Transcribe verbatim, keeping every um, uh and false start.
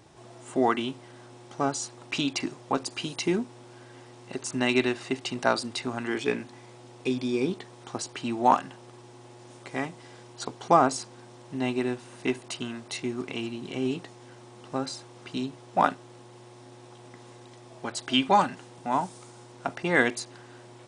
forty plus P two. What's P two? It's negative fifteen thousand two hundred eighty-eight plus P one. Okay, so plus negative fifteen thousand two hundred eighty-eight plus P one. What's P one? Well, up here it's